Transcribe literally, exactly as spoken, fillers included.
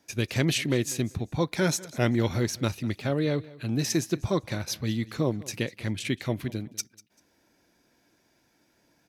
To the Chemistry Made Simple podcast, I'm your host, Matthew Macario, and this is the podcast where you come to get chemistry confident.